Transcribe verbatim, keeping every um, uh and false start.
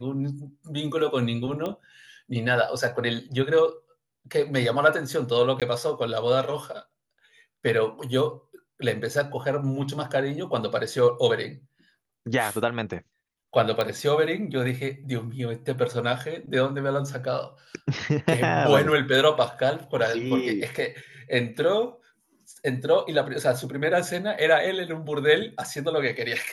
ningún vínculo con ninguno, ni nada. O sea, con el, yo creo que me llamó la atención todo lo que pasó con la boda roja, pero yo le empecé a coger mucho más cariño cuando apareció Oberyn. Ya, totalmente. Cuando apareció Oberyn, yo dije, Dios mío, este personaje, ¿de dónde me lo han sacado? Qué bueno el Pedro Pascal, por ahí, sí. Porque es que entró, entró y la, o sea, su primera escena era él en un burdel haciendo lo que quería.